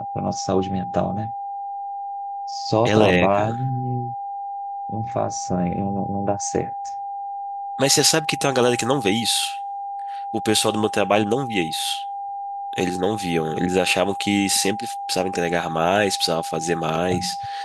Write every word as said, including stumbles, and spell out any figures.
para nossa saúde mental, né? Só Ela é, cara. trabalho não faz, não, não dá certo. Mas você sabe que tem uma galera que não vê isso? O pessoal do meu trabalho não via isso. Eles não viam. Eles achavam que sempre precisava entregar mais, precisava fazer mais.